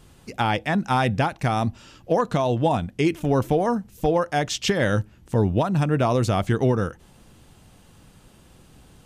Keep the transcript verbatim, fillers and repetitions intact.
I N I dot com or call one eight four four four X chair for one hundred dollars off your order.